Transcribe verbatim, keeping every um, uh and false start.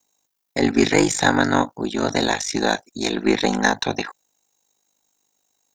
El virrey Sámano huyó de la ciudad y el virreinato dejó